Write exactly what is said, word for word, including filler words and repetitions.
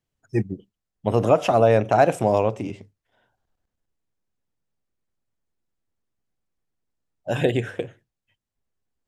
سيبني. ما تضغطش عليا، انت عارف مهاراتي ايه. ايوه.